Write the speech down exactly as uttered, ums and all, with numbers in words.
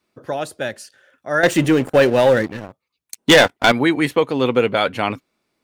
prospects are actually doing quite well right now. Yeah, um, we we spoke a little bit about Jonathan